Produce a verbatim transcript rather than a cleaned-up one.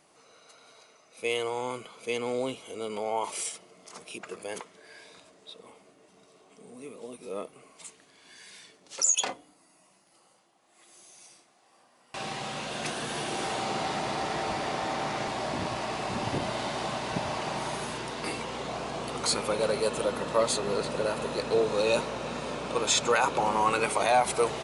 fan on, fan only, and then off. Keep the vent. So we'll leave it like that. So if I gotta get to the compressor, I'm gonna have to get over there, put a strap on on it if I have to.